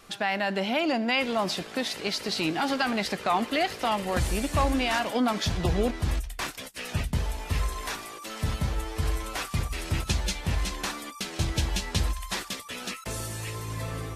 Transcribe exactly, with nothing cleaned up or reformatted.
Bijna de hele Nederlandse kust is te zien. Als het aan minister Kamp ligt, dan wordt die de komende jaren, ondanks de hoor...